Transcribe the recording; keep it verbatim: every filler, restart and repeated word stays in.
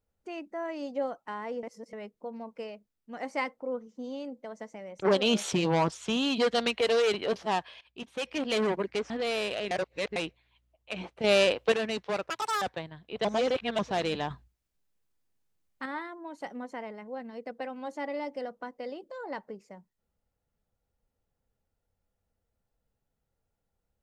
y yo, ay, eso se ve como que, no, o sea, crujiente, o sea, se ve sabroso. Buenísimo, sí, yo también quiero ir, o sea, y sé que es lejos porque eso es de el aeropuerto ahí, este, pero no importa, vale la pena. Y también hay que mozzarella. Ah, moza- mozzarella es bueno, ¿viste? Pero mozzarella que los pastelitos o la pizza.